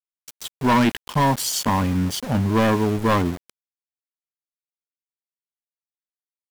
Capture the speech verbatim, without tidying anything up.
Ride past signs on rural roads.